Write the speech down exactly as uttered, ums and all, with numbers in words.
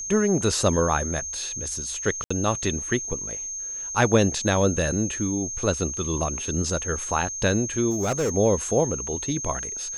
During the summer I met Missus Strickland not infrequently. I went now and then to pleasant little luncheons at her flat and to other more formidable tea parties.